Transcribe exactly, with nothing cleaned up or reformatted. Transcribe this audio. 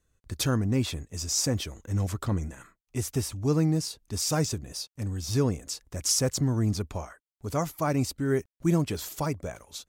Determination is essential in overcoming them. It's this willingness, decisiveness, and resilience that sets Marines apart. With our fighting spirit, we don't just fight battles,